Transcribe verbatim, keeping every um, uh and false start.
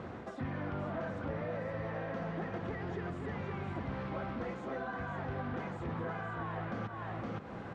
What makes me laugh and makes me cry?